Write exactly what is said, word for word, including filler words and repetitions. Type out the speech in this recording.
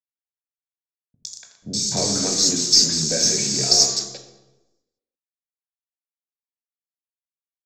How come you speak Spanish, yeah?